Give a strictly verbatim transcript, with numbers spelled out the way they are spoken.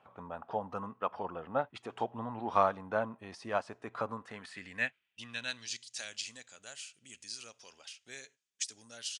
baktım ben Konda'nın raporlarına. İşte toplumun ruh halinden e, siyasette kadın temsiline, dinlenen müzik tercihine kadar bir dizi rapor var. Ve işte bunlar